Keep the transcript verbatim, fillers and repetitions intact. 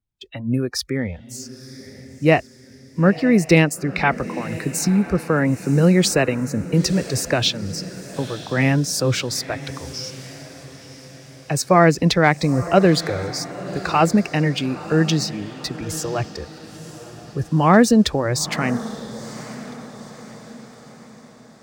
and new experience. Yet, Mercury's dance through Capricorn could see you preferring familiar settings and intimate discussions over grand social spectacles. As far as interacting with others goes, the cosmic energy urges you to be selective. With Mars in Taurus trying